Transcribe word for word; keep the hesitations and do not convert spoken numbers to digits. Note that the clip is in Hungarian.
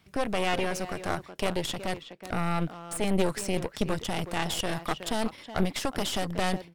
Körbejárja azokat a kérdéseket a szén-dioxid kibocsátás kapcsán, amik sok esetben